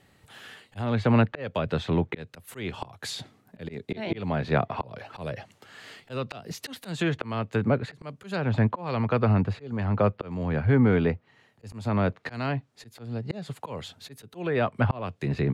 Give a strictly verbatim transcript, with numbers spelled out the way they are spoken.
Ja hän oli semmoinen teepaita, jossa luki, että free hugs, eli Hei. ilmaisia haloja, haleja. Ja tota, sitten jostain syystä mä ajattelin, että mä, sit mä pysähdyn sen kohdalla, mä katson häntä silmiin, hän katsoi muuhun ja hymyili. Ja sitten mä sanoin, että can I? Sitten se oli silleen, että yes of course. Sitten se tuli ja me halattiin siinä